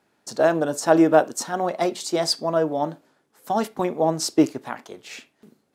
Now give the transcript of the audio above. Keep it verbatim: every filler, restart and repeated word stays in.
Today I'm going to tell you about the Tannoy H T S one oh one five point one speaker package.